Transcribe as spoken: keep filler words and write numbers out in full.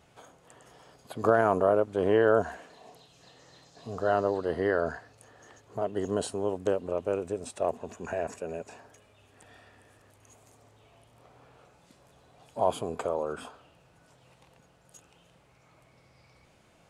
It's ground right up to here and ground over to here. Might be missing a little bit, but I bet it didn't stop them from hafting it. Awesome colors.